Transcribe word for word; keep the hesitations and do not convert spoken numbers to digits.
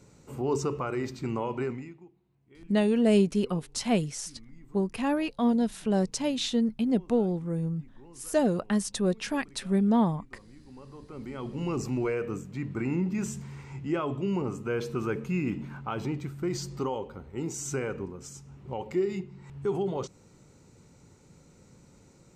Força para este nobre amigo. No lady of taste will carry on a flirtation in a ballroom so as to attract remark. Mandou também algumas moedas de brindes e algumas destas aqui a gente fez troca em cédulas, ok? Eu vou mostrar.